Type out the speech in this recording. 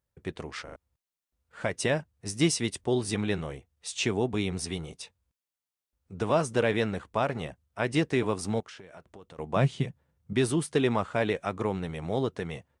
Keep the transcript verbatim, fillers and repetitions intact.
Петруша. Хотя, здесь ведь пол земляной, с чего бы им звенеть? Два здоровенных парня, одетые во взмокшие от пота рубахи, без устали махали огромными молотами,